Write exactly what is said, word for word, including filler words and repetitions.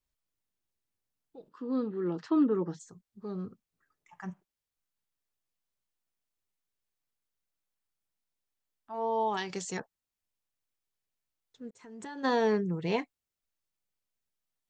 어 그건 몰라. 처음 들어봤어. 그건 약간 어 알겠어요. 좀 잔잔한 노래야?